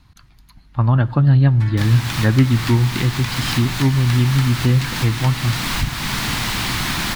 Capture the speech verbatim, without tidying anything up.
Pendant la Première Guerre mondiale, l'abbé Dubourg est officier, aumônier militaire et brancardier.